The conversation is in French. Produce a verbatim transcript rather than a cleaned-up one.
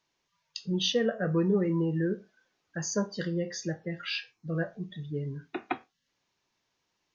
Michel Abonneau est né le à Saint-Yrieix-la-Perche dans la Haute-Vienne.